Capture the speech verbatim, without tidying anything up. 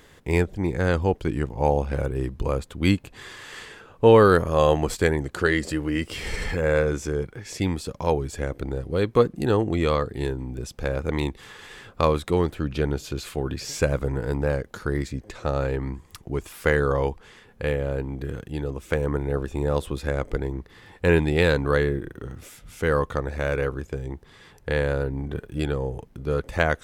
Anthony. I hope that you've all had a blessed week, or um, withstanding the crazy week, as it seems to always happen that way. But, you know, we are in this path. I mean, I was going through Genesis forty-seven and that crazy time with Pharaoh, and, uh, you know, the famine and everything else was happening. And in the end, right, Pharaoh kind of had everything. And, you know, the tax